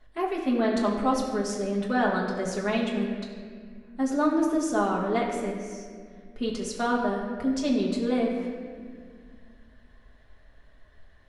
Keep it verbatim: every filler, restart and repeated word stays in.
Everything went on prosperously and well under this arrangement, as long as the Tsar Alexis, Peter's father, continued to live.